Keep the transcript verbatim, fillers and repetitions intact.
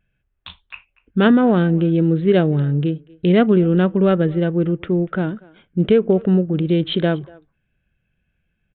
Maama wange ye muzira wange era buli lunaku lw'abazira bwe lutuuka nteekwa okumugulira ekirabo.